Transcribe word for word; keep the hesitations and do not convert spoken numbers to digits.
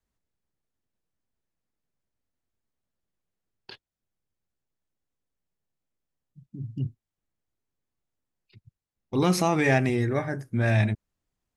والله صعب يعني الواحد ما يعني